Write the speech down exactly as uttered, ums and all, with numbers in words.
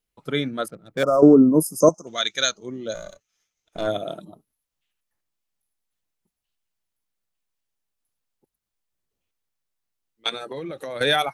سطرين مثلا، هتقرا اول نص سطر وبعد كده هتقول آه ما انا بقول لك اه، هي على